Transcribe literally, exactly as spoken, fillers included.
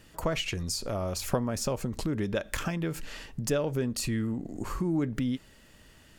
questions, uh, from myself included, that kind of delve into who would be